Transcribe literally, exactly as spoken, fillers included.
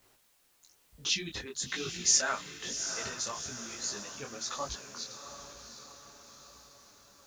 Due to its goofy sound, it is often used in a humorous context.